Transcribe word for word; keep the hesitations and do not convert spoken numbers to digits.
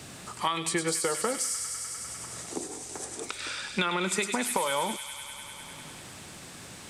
onto the surface. Now I'm going to take my foil